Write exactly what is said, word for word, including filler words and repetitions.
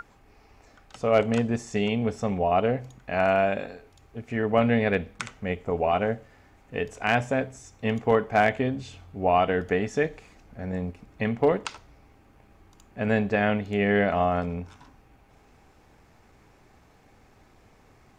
So I've made this scene with some water. Uh, if you're wondering how to make the water, it's assets, import package, water basic, and then import. And then down here on